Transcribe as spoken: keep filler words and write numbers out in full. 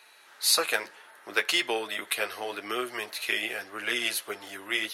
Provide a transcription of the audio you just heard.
Second, with the keyboard you can hold the movement key and release when you reach